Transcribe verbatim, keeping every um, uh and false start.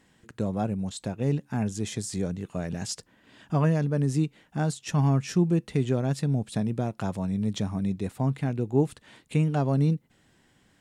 داور مستقل ارزش زیادی قائل است. آقای البنیزی از چهارچوب تجارت مبتنی بر قوانین جهانی دفاع کرد و گفت که این قوانین